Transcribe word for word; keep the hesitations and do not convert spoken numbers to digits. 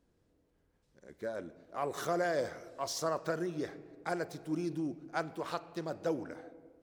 قال الخلايا السرطانية التي تريد أن تحطم الدولة